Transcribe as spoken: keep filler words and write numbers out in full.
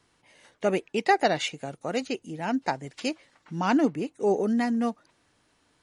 তবে এটা তারা স্বীকার করে যে ইরান তাদেরকে মানবিক ও অন্যান্য